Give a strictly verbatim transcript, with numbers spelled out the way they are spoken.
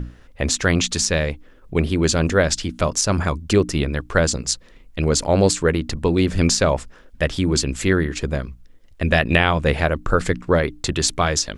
And strange to say, when he was undressed he felt somehow guilty in their presence, and was almost ready to believe himself that he was inferior to them, and that now they had a perfect right to despise him.